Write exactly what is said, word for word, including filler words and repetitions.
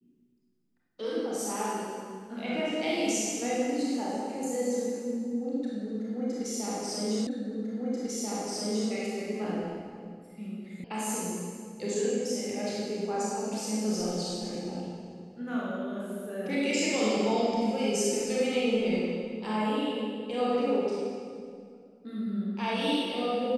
Ano passado é que Aham. é isso, vai muito de fase, porque às vezes eu fico muito, muito, muito viciada só em muito, muito, muito viciada só em jogar Stardew Valley. Sim. Assim, eu juro pra você, eu acho que eu tenho quase quatrocentas horas de Stardew Valley. Nossa. Porque chegou num ponto que foi isso, eu terminei um meu, aí eu abri outro. Uhum. Aí eu abri